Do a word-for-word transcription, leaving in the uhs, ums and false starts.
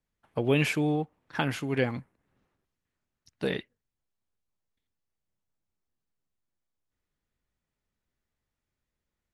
呃温书、看书这样。对，